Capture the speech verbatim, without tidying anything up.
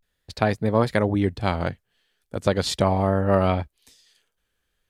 Tyson, they've always got a weird tie. That's like a star or a